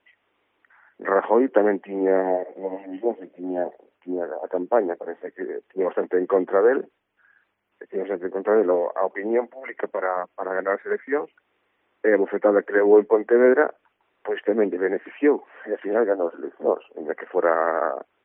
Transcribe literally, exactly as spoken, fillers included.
Rajoy tamén tiña unha enemigos e tiña, tiña a campaña, parece que tiña bastante en contra del, tiña bastante en contra del a opinión pública para, para ganar as eleccións, e a bofetada que levou en Pontevedra, pois tamén lle beneficiou, e ao final ganou as eleccións, en que fora